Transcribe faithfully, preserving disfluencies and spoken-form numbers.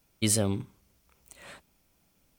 ism.